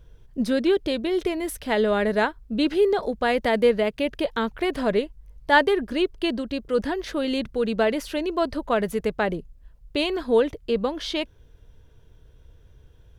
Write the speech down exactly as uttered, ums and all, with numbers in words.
যদিও table tennis খেলোয়াড়রা বিভিন্ন উপায়ে তাদের র‍্যাকেটকে আঁকড়ে ধরে, তাদের গ্রিপকে দুটি প্রধান শৈলীর পরিবারে শ্রেণীবদ্ধ করা যেতে পারে, পেনহোল্ড এবং শেক।